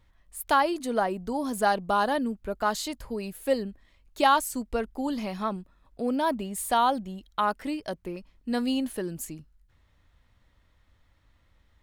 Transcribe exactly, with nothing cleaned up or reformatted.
ਸਤਾਈ ਜੁਲਾਈ ਦੋ ਹਜ਼ਾਰ ਬਾਰਾਂ ਨੂੰ ਪ੍ਰਕਾਸ਼ਿਤ ਹੋਈ ਫ਼ਿਲਮ ਕਿਆ ਸੁਪਰ ਕੂਲ ਹੈ ਹਮ, ਉਨ੍ਹਾਂ ਦੀ ਸਾਲ ਦੀ ਆਖਰੀ ਅਤੇ ਨਵੀਨ ਫ਼ਿਲਮ ਸੀ।